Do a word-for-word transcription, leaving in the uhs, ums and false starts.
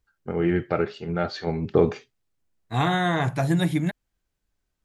Me voy para el gimnasio un toque. Ah, ¿estás haciendo gimnasio?